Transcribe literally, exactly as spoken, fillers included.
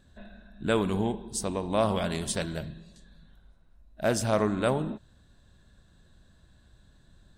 لونه صلى الله عليه وسلم أزهر اللون